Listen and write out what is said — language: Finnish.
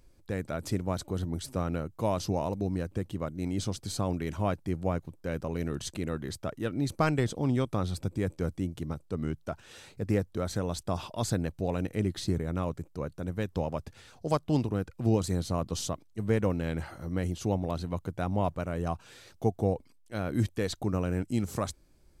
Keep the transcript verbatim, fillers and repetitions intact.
vaikutteita, että siinä vaiheessa, kun esimerkiksi jotain Kaasua-albumia tekivät, niin isosti soundiin haettiin vaikutteita Lynyrd Skynyrdistä, ja niissä bändeissä on jotain sellaista tiettyä tinkimättömyyttä ja tiettyä sellaista asennepuolen eliksiiriä nautittua, että ne vetoavat, ovat tuntuneet vuosien saatossa vedonneen meihin suomalaisiin, vaikka tämä maaperä ja koko äh, yhteiskunnallinen infrastruktuuri